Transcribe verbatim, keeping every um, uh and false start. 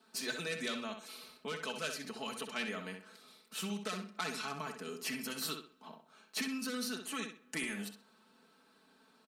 是安尼念啦，我搞不太清楚，后来就拍念的。苏丹艾哈迈德清真寺，好，清真寺最典